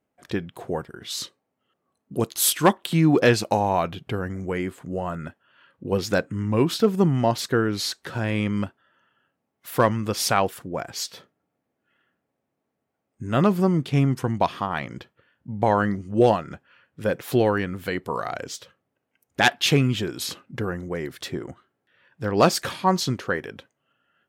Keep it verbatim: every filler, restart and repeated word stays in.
quarters. What struck you as odd during Wave one was that most of the muskers came from the southwest. None of them came from behind, barring one that Florian vaporized. That changes during Wave two. They're less concentrated,